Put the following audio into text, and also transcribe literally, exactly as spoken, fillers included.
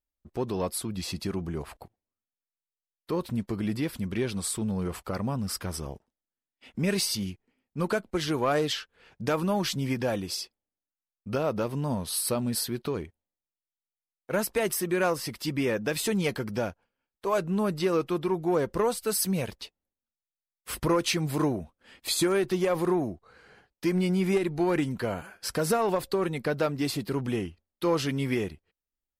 подал отцу десятирублевку. Тот, не поглядев, небрежно сунул ее в карман и сказал: «Мерси, ну как поживаешь? Давно уж не видались». «Да, давно, с самой святой». «Раз пять собирался к тебе, да все некогда. То одно дело, то другое, просто смерть». «Впрочем, вру, все это я вру. Ты мне не верь, Боренька. Сказал, во вторник отдам десять рублей, тоже не верь.